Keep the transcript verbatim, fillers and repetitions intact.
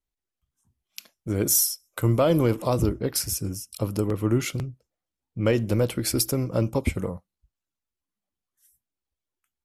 This, combined with other excesses of the revolution, made the metric system unpopular.